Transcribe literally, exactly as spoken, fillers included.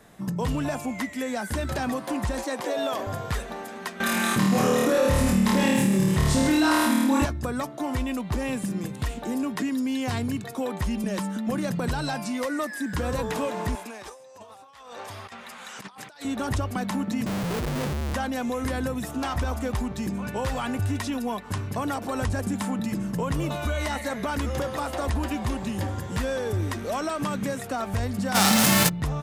Au moulin fou boucler ya same time au tout j'ai télé. She be like, Mori ekpe l'ọkùnrin nínú Benz mi. Inú bí mi, I need code Guinness. Mori ekpe l'alaji olóòtú bẹ̀rẹ̀ gold business. After you don't chop my goodie. Daniel Moriello we snap okay goodie. Oh, and the kitchen one, unapologetic foodie. Oh, need prayers and buy me pay pastor goodie goodie. Yeah, all of my guests Scavenger.